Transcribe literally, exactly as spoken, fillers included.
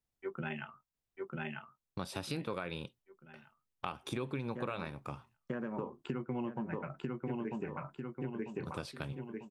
よくないな。よくないな。まあ写真とかに、よくないな。あ、記録に残らないのか。いやでも、記録も残んないから、記録も残んないから、記録もできてるから。確かに。